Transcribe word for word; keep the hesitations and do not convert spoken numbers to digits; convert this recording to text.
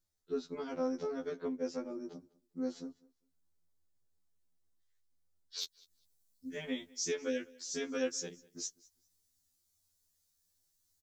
तो इसको मैं हटा देता हूँ, या फिर कम पैसा कर देता हूँ वैसे। नहीं नहीं सेम बजट सेम बजट से